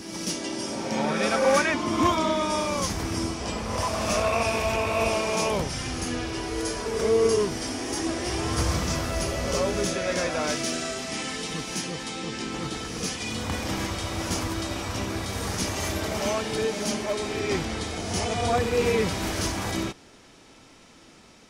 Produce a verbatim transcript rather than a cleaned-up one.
Going in, I'm going in. Oh! Oh! Holy shit, that guy died. Come on, please, don't follow me. Don't fight me.